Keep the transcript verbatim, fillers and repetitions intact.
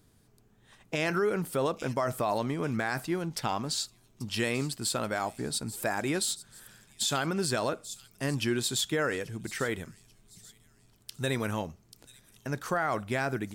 Andrew and Philip and Bartholomew and Matthew and Thomas, James the son of Alphaeus and Thaddeus, Simon the Zealot, and Judas Iscariot, who betrayed him. Then he went home, and the crowd gathered again